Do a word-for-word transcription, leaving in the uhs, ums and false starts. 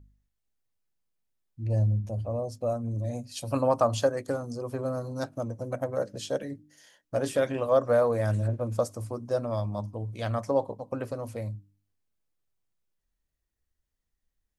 جامد ده. خلاص بقى، من ايه، شوف لنا مطعم شرقي كده ننزلوا فيه، بما ان احنا الاتنين بنحب الاكل الشرقي. ماليش في الاكل الغربي اوي يعني، ممكن فاست فود ده انا مطلوب يعني، اطلبه ك- كل فين وفين.